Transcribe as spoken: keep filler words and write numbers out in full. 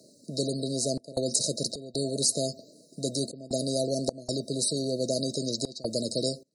د لومړي نظام کارول څخه تر تېرېدو وروسته د دې قومندانۍ اړوند د محلي پولیسو یوې ودانۍ ته نږدې چاودنه کړې